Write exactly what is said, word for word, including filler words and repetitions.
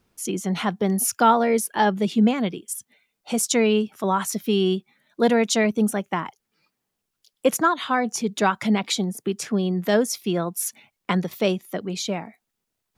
season have been scholars of the humanities, history, philosophy, literature, things like that. It's not hard to draw connections between those fields and the faith that we share.